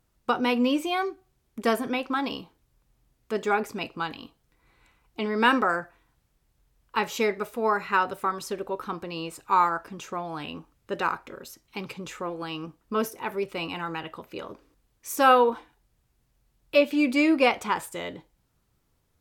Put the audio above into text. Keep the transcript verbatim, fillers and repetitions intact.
But magnesium doesn't make money. The drugs make money. And remember, I've shared before how the pharmaceutical companies are controlling the doctors and controlling most everything in our medical field. So if you do get tested,